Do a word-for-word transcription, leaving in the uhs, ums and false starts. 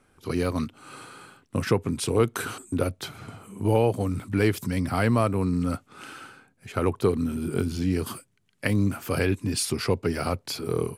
Drieren noch shoppen zurück. Dat war und bleibt meine Heimat und äh, ich habe auch ein sehr eng Verhältnis zu Shoppe gehabt. Äh,